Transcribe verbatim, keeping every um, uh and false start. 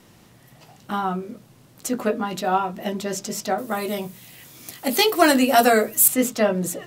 um, to quit my job and just to start writing. I think one of the other systems